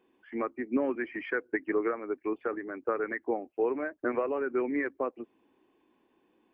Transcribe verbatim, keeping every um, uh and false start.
aproximativ nouăzeci și șapte kilograme de produse alimentare neconforme, în valoare de o mie patru sute